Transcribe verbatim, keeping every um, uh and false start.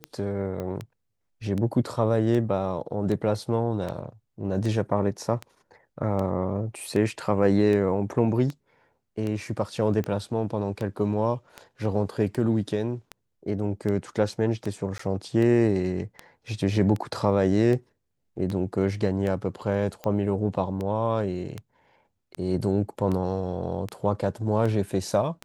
euh, j'ai beaucoup travaillé bah, en déplacement, on a, on a déjà parlé de ça. Euh, tu sais, je travaillais euh, en plomberie et je suis parti en déplacement pendant quelques mois. Je rentrais que le week-end et donc euh, toute la semaine j'étais sur le chantier et j'étais- j'ai beaucoup travaillé et donc euh, je gagnais à peu près trois mille euros par mois et, et donc pendant trois quatre mois j'ai fait ça.